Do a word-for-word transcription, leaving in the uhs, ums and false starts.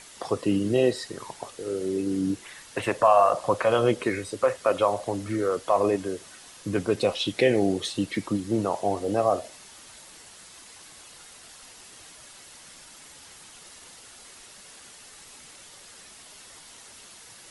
protéiné, c'est euh, c'est pas trop calorique. Je sais pas si tu as déjà entendu euh, parler de, de butter chicken ou si tu cuisines en, en général.